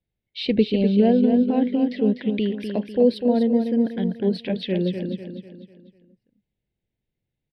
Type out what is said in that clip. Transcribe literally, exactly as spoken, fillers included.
She became well known partly through her critiques of postmodernism and post-structuralism.